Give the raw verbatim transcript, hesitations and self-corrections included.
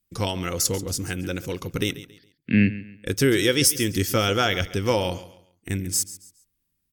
kamera och såg vad som hände när folk hoppade in. Mm. Jag tror, jag visste ju inte i förväg att det var en